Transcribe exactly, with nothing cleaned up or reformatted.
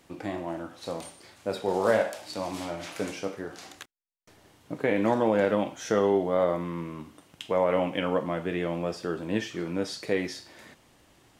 the pan liner. So that's where we're at. So I'm going to finish up here. Okay, normally I don't show, um, well, I don't interrupt my video unless there's an issue. In this case,